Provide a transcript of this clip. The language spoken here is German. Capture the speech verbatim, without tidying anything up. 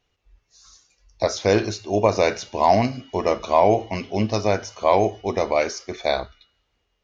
Das Fell ist oberseits braun oder grau und unterseits grau oder weiß gefärbt.